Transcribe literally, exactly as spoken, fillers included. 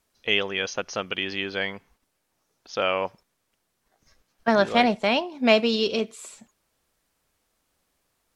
alias that somebody's using. So, well, if like... anything, maybe it's